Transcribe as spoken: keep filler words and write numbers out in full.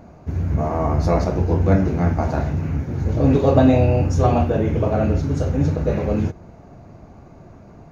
uh, salah satu korban dengan pacarnya. Untuk korban yang selamat dari kebakaran tersebut saat ini seperti apa kondisi?